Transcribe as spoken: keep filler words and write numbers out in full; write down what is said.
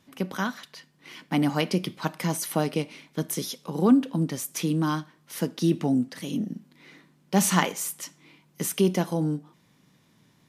gebracht. Meine heutige Podcast-Folge wird sich rund um das Thema Vergebung drehen. Das heißt, es geht darum,